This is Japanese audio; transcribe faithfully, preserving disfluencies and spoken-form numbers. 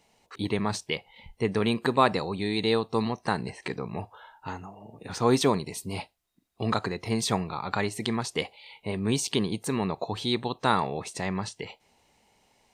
入れまして、で、ドリンクバーでお湯入れようと思ったんですけども、あの、予想以上にですね、音楽でテンションが上がりすぎまして、えー、無意識にいつものコーヒーボタンを押しちゃいまして、